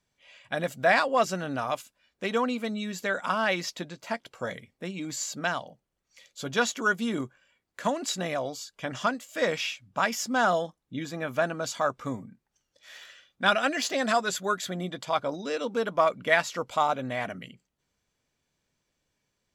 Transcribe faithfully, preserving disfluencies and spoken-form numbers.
And if that wasn't enough, they don't even use their eyes to detect prey. They use smell. So just to review, cone snails can hunt fish by smell using a venomous harpoon. Now, to understand how this works, we need to talk a little bit about gastropod anatomy.